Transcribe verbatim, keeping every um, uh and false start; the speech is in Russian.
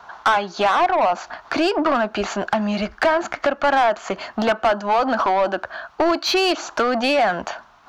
А я рос. Крик был написан американской корпорацией для подводных лодок. Учись, студент!